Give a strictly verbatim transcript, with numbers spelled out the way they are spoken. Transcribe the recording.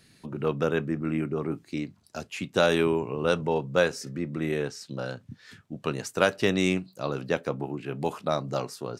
kto bere Bibliu do ruky a čítajú, lebo bez Biblie sme úplne stratení, ale vďaka Bohu, že Boh nám dal svoje